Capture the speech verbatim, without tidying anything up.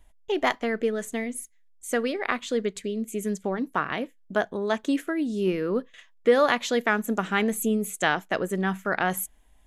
Hey, Bat Therapy listeners. So we are actually between seasons four and five, but lucky for you, Bill actually found some behind the scenes stuff that was enough for us